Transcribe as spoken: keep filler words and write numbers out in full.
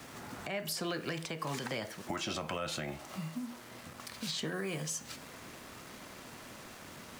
absolutely tickled to death. Which is a blessing. Mm-hmm. It sure is.